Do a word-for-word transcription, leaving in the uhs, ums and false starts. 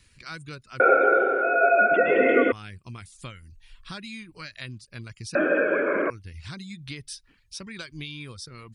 I've got I've my on my phone. How do you and and like I said all day? How do you get somebody like me or some